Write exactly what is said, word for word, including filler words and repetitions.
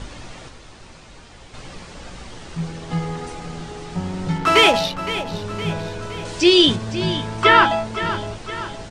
Fish, fish, fish, fish. D, D, duck.